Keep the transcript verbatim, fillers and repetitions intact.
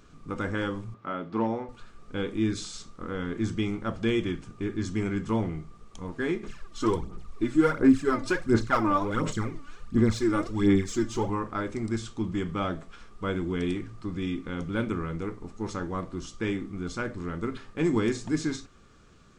that I have uh, drawn uh, is uh, is being updated, is being redrawn. Okay, so if you if you uncheck this camera only option, you can see that we switch over. I think this could be a bug, by the way, to the uh, Blender render. Of course, I want to stay in the cycle render. Anyways, this is